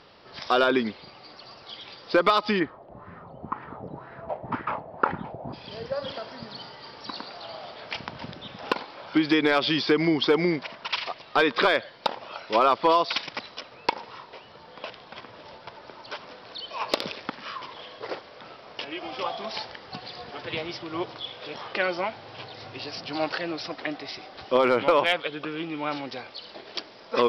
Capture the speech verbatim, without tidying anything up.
à la ligne. C'est parti. Plus d'énergie, c'est mou, c'est mou. Allez, très. Voilà, force. Salut, bonjour à tous. Je m'appelle Yanis Molo, j'ai quinze ans et je m'entraîne au centre N T C. Oh là là. Mon rêve est de devenir numéro un mondial. Oh.